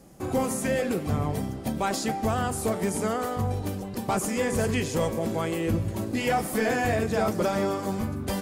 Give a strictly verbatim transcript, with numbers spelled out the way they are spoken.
Conselho não, baixe com a sua visão, paciência de Jó, companheiro, e a fé de Abraão.